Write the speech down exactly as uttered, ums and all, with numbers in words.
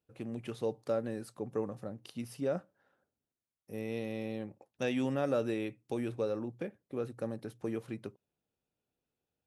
que muchos optan es comprar una franquicia. Eh, hay una, la de Pollos Guadalupe, que básicamente es pollo frito